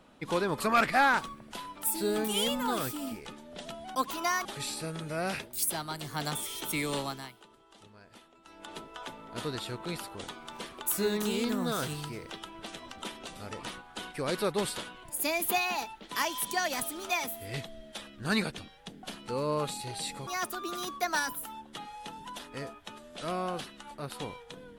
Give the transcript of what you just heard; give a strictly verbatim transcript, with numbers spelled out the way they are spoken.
ここでもクソ丸か。次の日、沖縄にしたんだ。貴様に話す必要はない。お前後で職員室来い。次の日、あれ今日あいつはどうした。先生、あいつ今日休みです。え、何があったの。どうして遅刻に遊びに行ってます。え、ああ、そう。